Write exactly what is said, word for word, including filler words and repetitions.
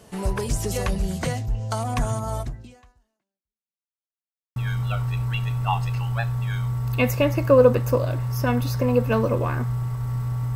My waist is on me. Yeah, uh, yeah. New loading reading article when new. It's going to take a little bit to load, so I'm just going to give it a little while.